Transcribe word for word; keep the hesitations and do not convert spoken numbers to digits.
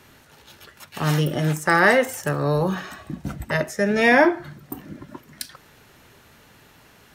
on the inside. So that's in there.